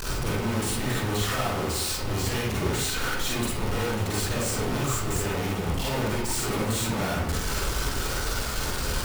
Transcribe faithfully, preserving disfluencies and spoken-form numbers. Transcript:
But when speaking with scholars was dangerous. She was prepared to discuss the links within even politics, social matters.